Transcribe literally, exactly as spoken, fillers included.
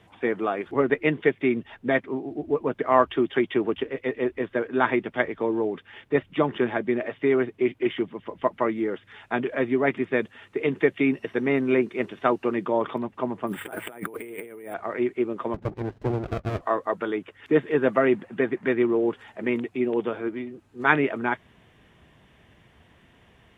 saved lives, where the N fifteen met with the R two thirty-two, which is the Lahey to Petticoat Road. This junction had been a serious issue for, for, for years. And as you rightly said, the N fifteen is the main link into South Donegal, coming, coming from the Sligo area, or even coming from Inniskillen or, or Balleek. This is a very busy, busy road. I mean, you know, there have been many